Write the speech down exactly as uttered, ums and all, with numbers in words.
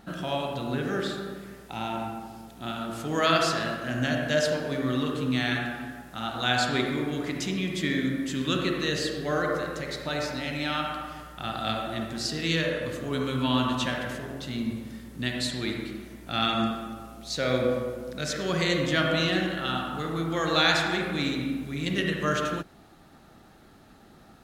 Paul delivers uh, uh, for us, and, and that, that's what we were looking at uh, last week. We will continue to, to look at this work that takes place in Antioch uh, and Pisidia before we move on to chapter fourteen next week. Um, so let's go ahead and jump in. Uh, where we were last week, we, we ended at verse twenty.